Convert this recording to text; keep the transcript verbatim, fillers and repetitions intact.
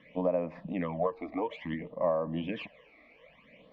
people that have, you know, worked with Milk Street are musicians.